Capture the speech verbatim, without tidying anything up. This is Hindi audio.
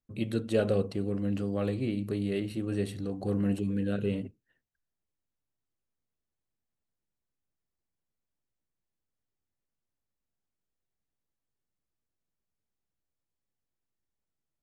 इज्जत ज्यादा होती है गवर्नमेंट जॉब वाले की, भाई है इसी वजह से लोग गवर्नमेंट जॉब में जा रहे हैं।